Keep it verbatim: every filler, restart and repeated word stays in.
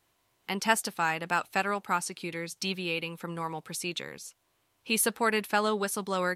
and testified about federal prosecutors deviating from normal procedures. He supported fellow whistleblower